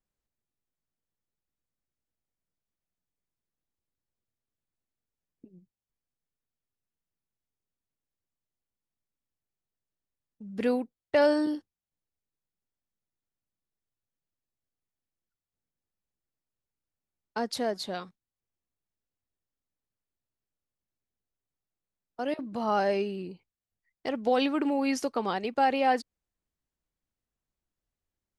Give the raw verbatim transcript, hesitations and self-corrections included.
Brutal. अच्छा अच्छा। अरे भाई, यार बॉलीवुड मूवीज तो कमा नहीं पा रही आज।